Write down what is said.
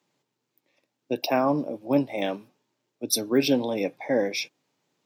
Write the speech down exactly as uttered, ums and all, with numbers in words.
The town of Windham was originally a parish.